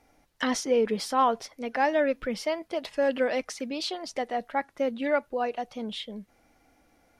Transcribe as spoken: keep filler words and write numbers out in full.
As a result, the gallery presented further exhibitions that attracted Europe-wide attention.